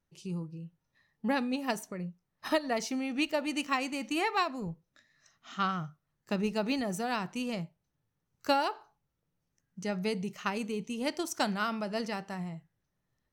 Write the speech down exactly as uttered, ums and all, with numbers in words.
देखी होगी। ब्रह्मी हंस पड़ी। लक्ष्मी भी कभी दिखाई देती है बाबू? हाँ, कभी कभी नजर आती है। कब? जब वे दिखाई देती है तो उसका नाम बदल जाता है।